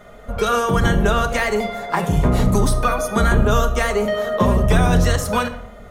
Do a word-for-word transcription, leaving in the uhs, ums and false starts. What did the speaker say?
Good when I look at it, I get goosebumps when I look at it. Oh, girl, just wanna